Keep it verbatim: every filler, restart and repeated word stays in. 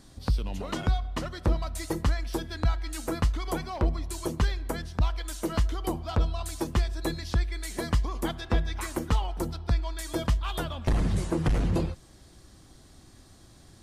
Shit on my lap. Every time I get you bang shit, they're knocking your whip. Come on, nigga always do his thing, bitch. Locking the strip. Come on, lot of mommies just dancing and they shaking their hips. After that they get slow, put the thing on their lip. I let them.